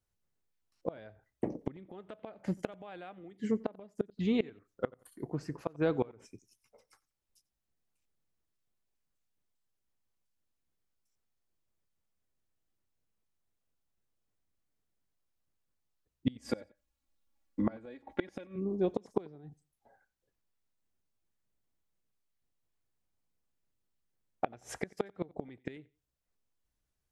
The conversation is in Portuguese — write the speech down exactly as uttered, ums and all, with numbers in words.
Olha, por enquanto dá pra tu trabalhar muito e juntar bastante dinheiro. É o que eu consigo fazer agora, assim. Isso é. Mas aí fico pensando em outras coisas, né? Ah, nessas questões que eu comentei,